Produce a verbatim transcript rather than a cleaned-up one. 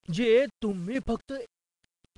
जे तुम्ही फक्त